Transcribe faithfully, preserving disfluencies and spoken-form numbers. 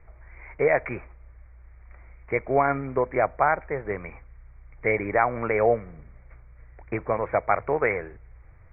He aquí que cuando te apartes de mí, te herirá un león. Y cuando se apartó de él,